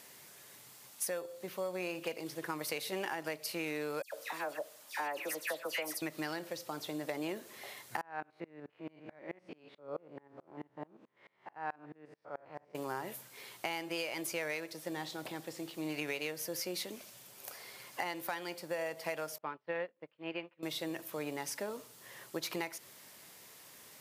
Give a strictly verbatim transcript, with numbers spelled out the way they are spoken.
So before we get into the conversation, I'd like to have uh, give a special thanks to Macmillan for sponsoring the venue, um, to community partners, the show, um, who's broadcasting live, and the N C R A, which is the National Campus and Community Radio Association. And finally, to the title sponsor, the Canadian Commission for UNESCO, which connects